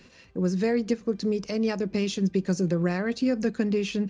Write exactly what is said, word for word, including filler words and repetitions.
It was very difficult to meet any other patients because of the rarity of the condition,